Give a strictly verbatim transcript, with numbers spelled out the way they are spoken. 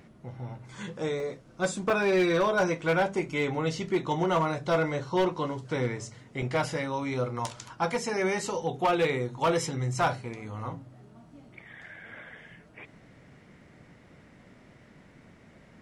Uh-huh. eh, hace un par de horas declaraste que municipio y comunas van a estar mejor con ustedes en casa de gobierno. ¿A qué se debe eso o cuál es, cuál es el mensaje, digo, no?